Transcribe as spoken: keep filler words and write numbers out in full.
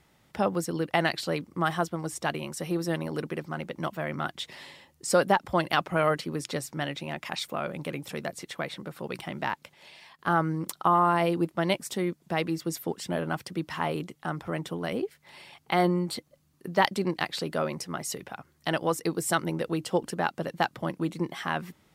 was a little, and actually my husband was studying, so he was earning a little bit of money, but not very much. So at that point, our priority was just managing our cash flow and getting through that situation before we came back. Um, I, with my next two babies, was fortunate enough to be paid um, parental leave, and that didn't actually go into my super. And it was it was something that we talked about, but at that point we didn't have